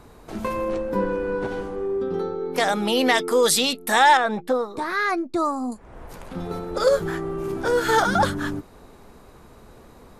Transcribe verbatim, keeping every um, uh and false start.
Cammina così tanto. Tanto. Uh, uh.